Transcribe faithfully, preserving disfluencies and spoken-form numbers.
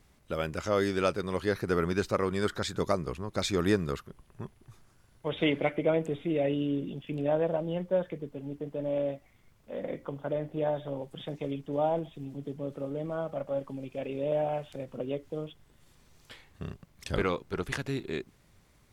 La ventaja hoy de la tecnología es que te permite estar reunidos casi tocando, ¿no? Casi oliendo, ¿no? Pues sí, prácticamente sí. Hay infinidad de herramientas que te permiten tener eh, conferencias o presencia virtual sin ningún tipo de problema para poder comunicar ideas, eh, proyectos. Claro. Pero, pero fíjate, eh,